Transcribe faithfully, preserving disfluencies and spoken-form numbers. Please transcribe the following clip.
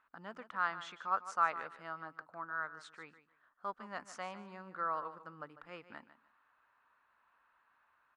Another time she caught sight of him at the corner of the street, helping that same young girl over the muddy pavement.